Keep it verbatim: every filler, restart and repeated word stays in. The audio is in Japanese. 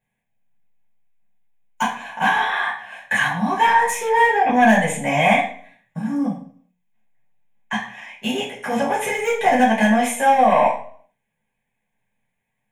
あ、ああ、鴨川シーワールドの方なんですね。うん。あ、いい子供連れてったらなんか楽しそう。